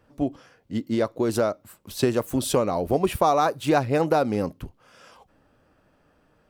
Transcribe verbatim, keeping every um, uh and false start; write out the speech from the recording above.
e, e a coisa seja funcional. Vamos falar de arrendamento.